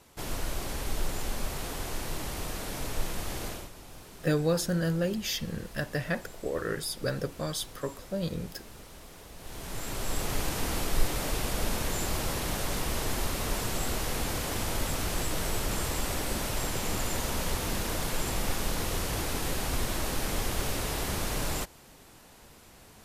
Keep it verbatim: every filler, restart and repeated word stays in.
There was an elation at the headquarters when the boss proclaimed.